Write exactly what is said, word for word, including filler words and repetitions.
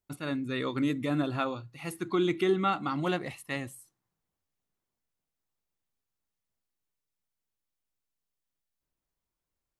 مثلا زي أغنية جانا الهوى، تحس كل كلمة معمولة بإحساس.